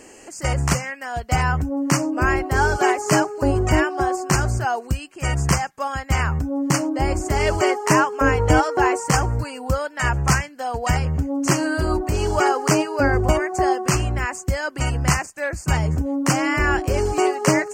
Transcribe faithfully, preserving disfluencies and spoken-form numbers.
Says there no doubt. Might know thyself we now must know, so we can step on out. They say without my know thyself we will not find the way to be what we were born to be, not still be master slaves. Now if you dare